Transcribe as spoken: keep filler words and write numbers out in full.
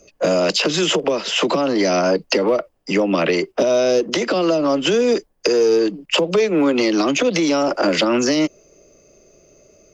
Chapsi Soba Sukanlia Deva Yomare. Dekan Langanzu Chokbe Ngune Lancho Dia Ranzen